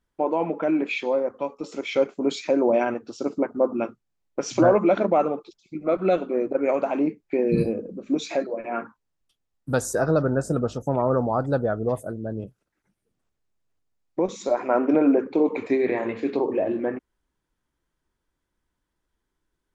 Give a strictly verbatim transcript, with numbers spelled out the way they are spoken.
موضوع مكلف شويه، بتقعد تصرف شويه فلوس حلوه يعني، بتصرف لك مبلغ، بس في الاول وفي الاخر بعد ما بتصرف المبلغ ب- ده بيعود عليك آه، بفلوس حلوه يعني. بس اغلب الناس اللي بشوفهم عملوا معادله بيعملوها في المانيا. بص احنا عندنا الطرق كتير يعني، في طرق لألمانيا